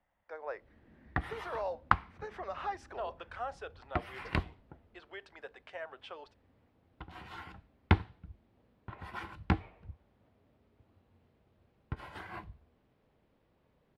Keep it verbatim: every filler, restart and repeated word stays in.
Like, these are all, they're from the high school. No, the concept is not weird to me. It's weird to me that the camera chose to...